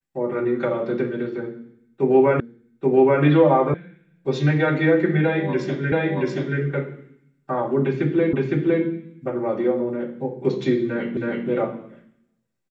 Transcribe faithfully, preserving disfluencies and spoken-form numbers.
और रनिंग कराते थे मेरे से। तो वो वाली तो वो वाली जो आदत, उसने क्या किया कि मेरा एक डिसिप्लिन एक डिसिप्लिन का, हाँ वो डिसिप्लिन डिसिप्लिन बनवा दिया उन्होंने उ- उस चीज ने, ने मेरा।